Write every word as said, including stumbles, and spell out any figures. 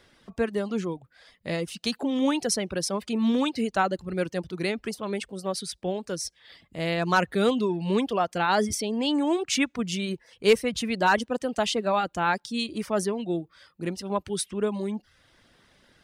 perdendo o jogo. É, fiquei com muito essa impressão, fiquei muito irritada com o primeiro tempo do Grêmio, principalmente com os nossos pontas é, marcando muito lá atrás e sem nenhum tipo de efetividade para tentar chegar ao ataque e fazer um gol. O Grêmio teve uma postura muito